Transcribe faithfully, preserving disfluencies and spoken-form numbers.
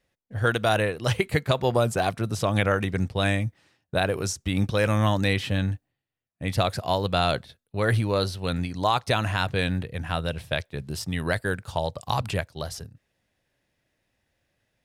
heard about it like a couple months after the song had already been playing, that it was being played on Alt Nation. And he talks all about where he was when the lockdown happened and how that affected this new record called Object Lesson.